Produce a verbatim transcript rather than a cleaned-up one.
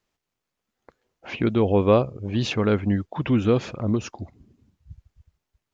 Fiodorova vit sur l'avenue Koutouzov à Moscou.